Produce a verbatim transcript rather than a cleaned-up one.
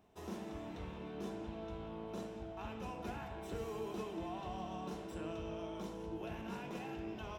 I go back to the water when I get no